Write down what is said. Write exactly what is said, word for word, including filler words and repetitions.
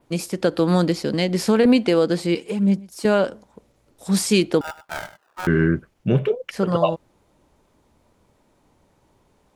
にしてたと思うんですよね。で、それ見て私、え、めっちゃ欲しいと、えー、もともとその、